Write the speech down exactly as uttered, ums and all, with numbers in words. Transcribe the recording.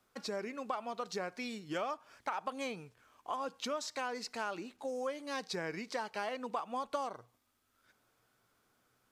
ngajari numpak motor jati, ya. Tak penging. Ojo sekali-sekali kowe ngajari cah kae numpak motor.